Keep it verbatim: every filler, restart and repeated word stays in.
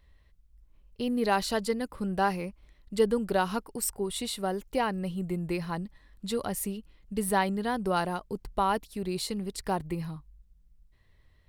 ਇਹ ਨਿਰਾਸ਼ਾਜਨਕ ਹੁੰਦਾ ਹੈ ਜਦੋਂ ਗ੍ਰਾਹਕ ਉਸ ਕੋਸ਼ਿਸ਼ ਵੱਲ ਧਿਆਨ ਨਹੀਂ ਦਿੰਦੇ ਹਨ ਜੋ ਅਸੀਂ ਡਿਜ਼ਾਈਨਰਾਂ ਦੁਆਰਾ ਉਤਪਾਦ ਕਿਊਰੇਸ਼ਨ ਵਿੱਚ ਕਰਦੇ ਹਾਂ।